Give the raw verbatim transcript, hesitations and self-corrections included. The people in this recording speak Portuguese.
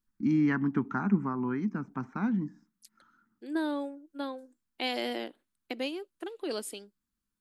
E é muito caro o valor aí das passagens? Não, não. É, é bem tranquilo, assim.